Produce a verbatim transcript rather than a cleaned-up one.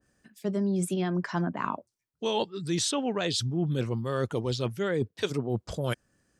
for the museum come about? Well, the Civil Rights Movement of America was a very pivotal point